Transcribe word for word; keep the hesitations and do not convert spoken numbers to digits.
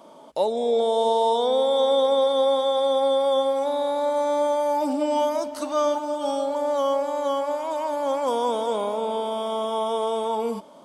الله أكبر.